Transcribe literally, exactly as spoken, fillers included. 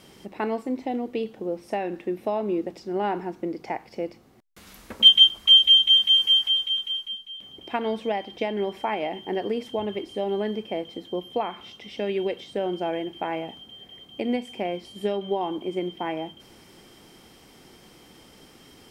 The panel's internal beeper will sound to inform you that an alarm has been detected. The panel's red general fire and at least one of its zonal indicators will flash to show you which zones are in fire. In this case, Zone one is in fire.